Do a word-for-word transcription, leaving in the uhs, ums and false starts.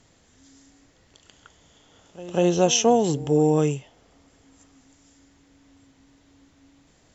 произошел сбой